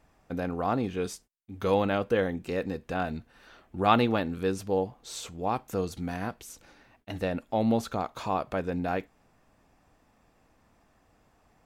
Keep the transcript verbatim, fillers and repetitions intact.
And then Ronnie just going out there and getting it done. Ronnie went invisible, swapped those maps, and then almost got caught by the night.